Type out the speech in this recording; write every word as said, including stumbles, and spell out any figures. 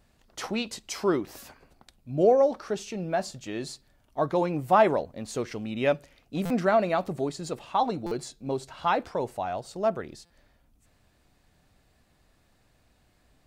Tweet truth. Moral Christian messages are going viral in social media, even drowning out the voices of Hollywood's most high-profile celebrities.